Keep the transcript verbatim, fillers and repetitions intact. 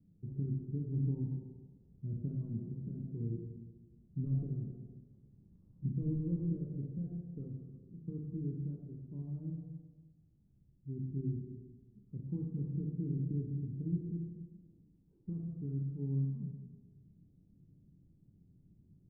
Church biblical, I found essentially nothing. And so we looked at the text of First Peter chapter five, which is a portion of Scripture that gives the basic structure or